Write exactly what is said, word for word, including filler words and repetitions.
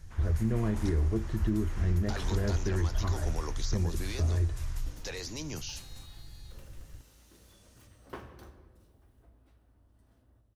I have no idea what to do with my next raspberry Pi. Como lo que estamos viviendo. Tres niños.